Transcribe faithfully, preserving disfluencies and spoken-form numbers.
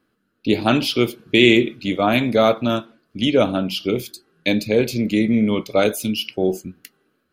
Die Handschrift B, die Weingartner Liederhandschrift, enthält hingegen nur dreizehn Strophen.